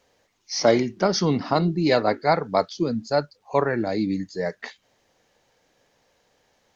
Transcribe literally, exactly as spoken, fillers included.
Zailtasun handia dakar batzuentzat horrela ibiltzeak.